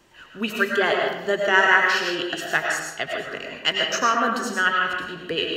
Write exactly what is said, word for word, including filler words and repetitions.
we forget that that actually affects everything, and that trauma does not have to be big.